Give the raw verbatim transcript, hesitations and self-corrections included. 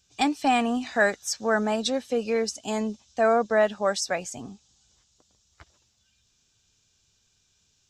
and Fannie Hertz were major figures in thoroughbred horse racing.